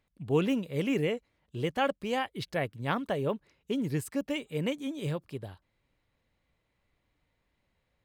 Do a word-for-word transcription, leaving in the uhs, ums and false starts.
Bowling alley ᱨᱮ ᱞᱮᱛᱟᱲ ᱯᱮᱭᱟ ᱥᱴᱨᱟᱭᱤᱠ ᱧᱟᱢ ᱛᱟᱭᱚᱢ ᱤᱧ ᱨᱟᱹᱥᱠᱟᱹᱛᱮ ᱮᱱᱮᱡ ᱤᱧ ᱮᱦᱚᱵ ᱠᱮᱫᱟ ᱾